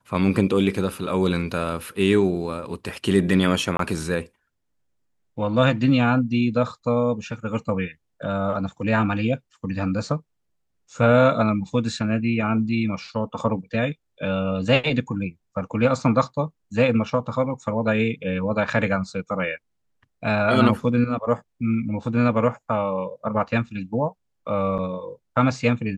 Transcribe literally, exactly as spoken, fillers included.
فممكن تقولي كده في الأول أنت في إيه و... وتحكي لي الدنيا ماشية معاك إزاي؟ والله الدنيا عندي ضغطة بشكل غير طبيعي. آه، أنا في كلية عملية في كلية هندسة. فأنا المفروض السنة دي عندي مشروع التخرج بتاعي آه، زائد الكلية، فالكلية أصلا ضغطة زائد مشروع التخرج، فالوضع إيه، آه، وضع خارج عن السيطرة يعني. آه، أنا أنا ف... المفروض إن أنا بروح م- المفروض إن أنا بروح آه، أربع أيام في الأسبوع، آه، خمس أيام في